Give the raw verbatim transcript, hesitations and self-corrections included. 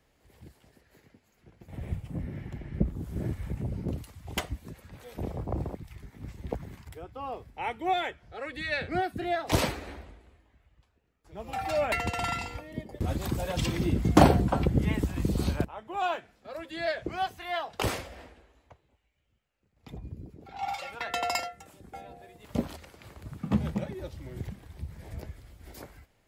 Готов! Огонь! Орудие! Выстрел! На пустой! Один снаряд заведи. Есть снаряд. Огонь! Орудие! Выстрел! Да я ж мой.